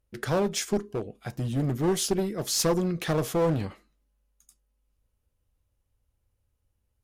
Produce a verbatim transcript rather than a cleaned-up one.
college football at the University of Southern California.